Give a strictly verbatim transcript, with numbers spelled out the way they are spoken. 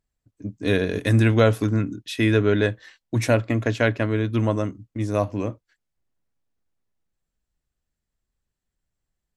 Ee, Andrew Garfield'in şeyi de böyle uçarken kaçarken böyle durmadan mizahlı.